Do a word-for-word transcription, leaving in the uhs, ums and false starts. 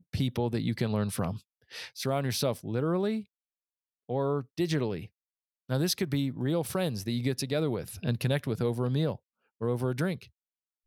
people that you can learn from. Surround yourself literally or digitally. Now, this could be real friends that you get together with and connect with over a meal or over a drink.